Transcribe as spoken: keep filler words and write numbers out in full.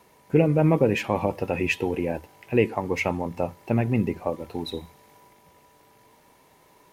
Különben magad is hallhattad a históriát, elég hangosan mondta, te meg mindig hallgatózol.